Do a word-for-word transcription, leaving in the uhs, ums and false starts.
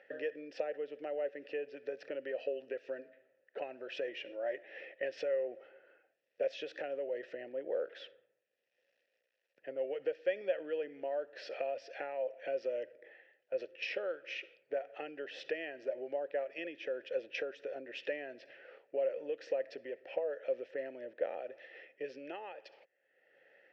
getting sideways with my wife and kids, that's going to be a whole different conversation, right? And so that's just kind of the way family works. And the the thing that really marks us out as a as a church that understands, that will mark out any church as a church that understands what it looks like to be a part of the family of God, is not